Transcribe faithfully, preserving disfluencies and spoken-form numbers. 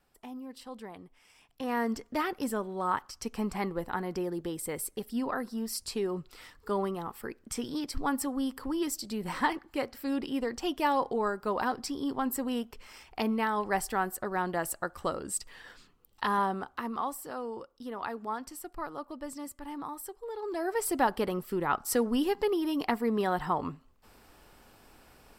and your children. And that is a lot to contend with on a daily basis. If you are used to going out for to eat once a week, we used to do that, get food either takeout or go out to eat once a week, and now restaurants around us are closed. Um, I'm also, you know, I want to support local business, but I'm also a little nervous about getting food out. So we have been eating every meal at home.